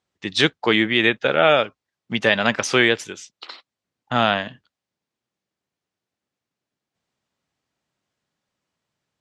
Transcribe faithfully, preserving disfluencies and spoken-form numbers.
で、じゅっこ指入れたら、みたいな、なんかそういうやつです。はい。